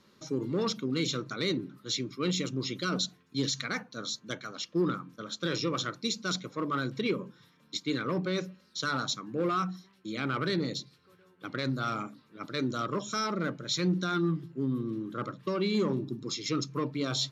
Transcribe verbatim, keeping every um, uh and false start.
formós que uneix el talent, les influències musicals i els caràcters de cadascuna de les tres joves artistes que formen el trio, Cristina López, Sara Sambola i Ana Brenes. La prenda, la prenda roja representen un repertori on composicions pròpies